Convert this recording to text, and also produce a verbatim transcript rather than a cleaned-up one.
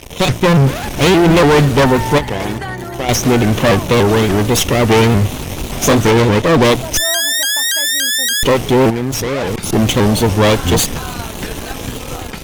Then, even though we're double clicking, fascinating part there where you're describing something like, oh, that's start doing in sales in terms of like just